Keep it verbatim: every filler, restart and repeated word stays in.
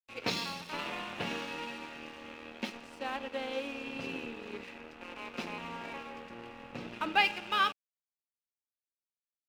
Saturday, I'm making my